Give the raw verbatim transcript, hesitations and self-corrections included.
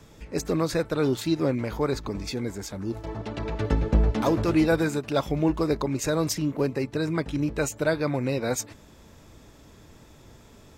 Esto no se ha traducido en mejores condiciones de salud. Autoridades de Tlajomulco decomisaron cincuenta y tres maquinitas tragamonedas